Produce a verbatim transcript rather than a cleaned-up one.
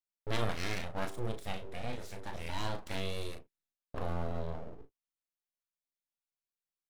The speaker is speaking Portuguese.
Não é, eu gosto muito da Império, Central, tem o